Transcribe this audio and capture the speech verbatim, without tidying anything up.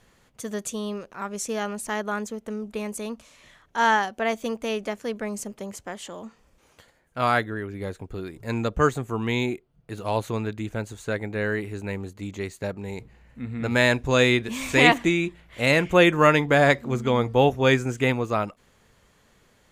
to the team, obviously on the sidelines with them dancing. Uh, but I think they definitely bring something special. Oh, I agree with you guys completely. And the person for me is also in the defensive secondary. His name is D J Stepney. Mm-hmm. The man played safety and played running back, was going both ways in this game, was on